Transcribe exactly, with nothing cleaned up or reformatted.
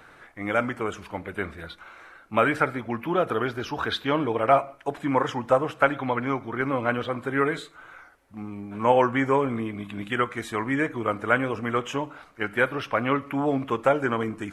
en el ámbito de sus competencias. Madrid Articultura, a través de su gestión, logrará óptimos resultados, tal y como ha venido ocurriendo en años anteriores. No olvido, ni, ni, ni quiero que se olvide, que durante el año dos mil ocho el Teatro Español tuvo un total de noventa y